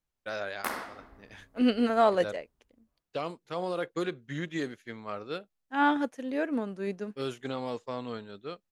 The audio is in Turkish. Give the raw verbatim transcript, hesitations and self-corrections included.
Birader ya. Ne olacak? Tam, tam olarak böyle Büyü diye bir film vardı. Ha, hatırlıyorum, onu duydum. Özgün Amal falan oynuyordu.